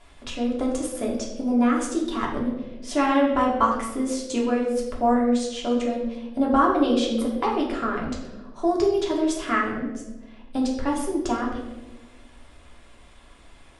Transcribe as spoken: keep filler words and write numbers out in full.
than to sit in a nasty cabin surrounded by boxes, stewards, porters, children, and abominations of every kind, holding each other's hands and pressing down